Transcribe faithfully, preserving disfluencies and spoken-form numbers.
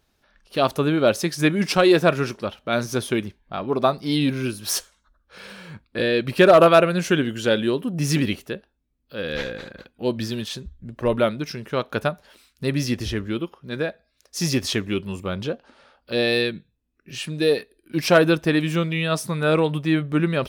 İki haftada bir versek size bir üç ay yeter çocuklar. Ben size söyleyeyim. Ha, buradan iyi yürürüz biz. ee, bir kere ara vermenin şöyle bir güzelliği oldu. Dizi birikti. Ee, o bizim için bir problemdi. Çünkü hakikaten ne biz yetişebiliyorduk ne de siz yetişebiliyordunuz bence. Ee, şimdi üç aydır televizyon dünyasında neler oldu diye bir bölüm yapsak